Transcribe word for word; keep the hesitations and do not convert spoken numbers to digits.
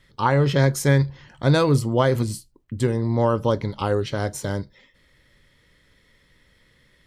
Irish accent. I know his wife was doing more of like an Irish accent.